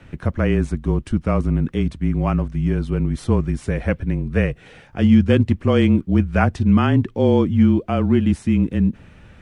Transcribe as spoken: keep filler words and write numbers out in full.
a couple of years ago, two thousand eight being one of the years when we saw this uh, happening there. Are you then deploying with that in mind, or you are really seeing an